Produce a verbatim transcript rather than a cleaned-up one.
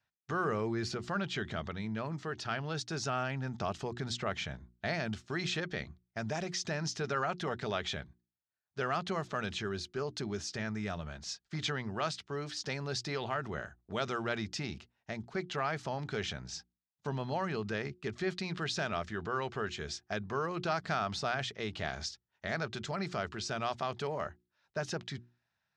Burrow is a furniture company known for timeless design and thoughtful construction, and free shipping, and that extends to their outdoor collection. Their outdoor furniture is built to withstand the elements, featuring rust-proof stainless steel hardware, weather-ready teak, and quick-dry foam cushions. For Memorial Day, get fifteen percent off your Burrow purchase at burrow dot com slash acast, and up to twenty-five percent off outdoor. That's up to